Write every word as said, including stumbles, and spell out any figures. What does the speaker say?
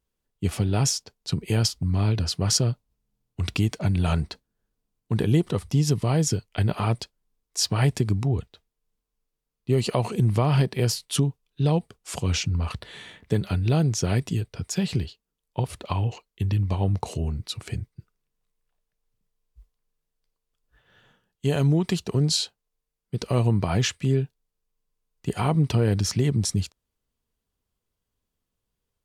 Ihr verlasst zum ersten Mal das Wasser und geht an Land und erlebt auf diese Weise eine Art zweite Geburt, die euch auch in Wahrheit erst zu Laubfröschen macht, denn an Land seid ihr tatsächlich oft auch in den Baumkronen zu finden. Ihr ermutigt uns mit eurem Beispiel, die Abenteuer des Lebens nicht